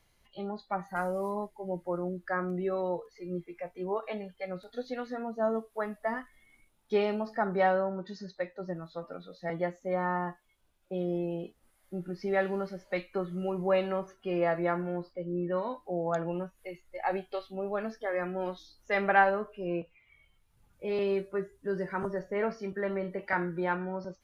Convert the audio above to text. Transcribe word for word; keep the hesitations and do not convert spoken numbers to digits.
hemos pasado como por un cambio significativo en el que nosotros sí nos hemos dado cuenta que hemos cambiado muchos aspectos de nosotros, o sea, ya sea eh, inclusive algunos aspectos muy buenos que habíamos tenido o algunos este, hábitos muy buenos que habíamos sembrado que eh, pues los dejamos de hacer o simplemente cambiamos